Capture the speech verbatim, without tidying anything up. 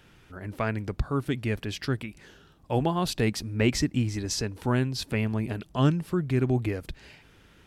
and finding the perfect gift is tricky. Omaha Steaks makes it easy to send friends, family, an unforgettable gift.